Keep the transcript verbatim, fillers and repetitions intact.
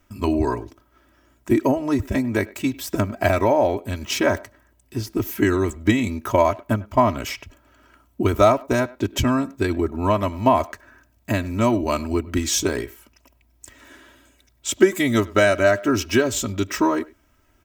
in the world. The only thing that keeps them at all in check is the fear of being caught and punished. Without that deterrent, they would run amok, and no one would be safe. Speaking of bad actors, Jess in Detroit.